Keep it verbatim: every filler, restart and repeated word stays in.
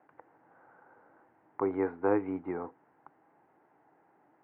поезда видео